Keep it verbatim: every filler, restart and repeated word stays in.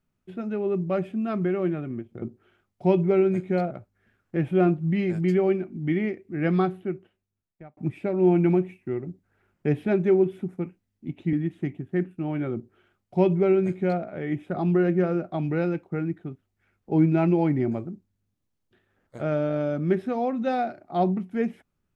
Resident Evil'ı başından beri oynadım mesela. Code Evet. Veronica, Resident bir Evet. biri oyna, biri remastered yapmışlar, onu oynamak istiyorum. Resident Evil sıfır, iki, yedi, sekiz hepsini oynadım. Code Evet. Veronica, e, işte Umbrella, Umbrella Chronicles oyunlarını oynayamadım. Evet. Ee, mesela orada Albert Wesker